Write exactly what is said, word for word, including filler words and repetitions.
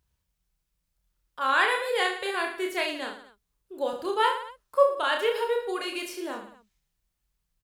আর আমি র‍্যাম্পে হাঁটতে চাই না। গতবার খুব বাজেভাবে পড়ে গেছিলাম।